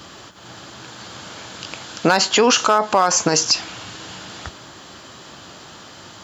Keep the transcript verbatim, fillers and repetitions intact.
настюшка опасность